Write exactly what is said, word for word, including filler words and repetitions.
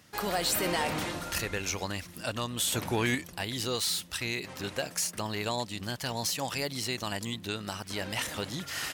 Courage Sénac. Très belle journée. Un homme secouru à Izos, près de Dax, dans les Landes. Une intervention réalisée dans la nuit de mardi à mercredi.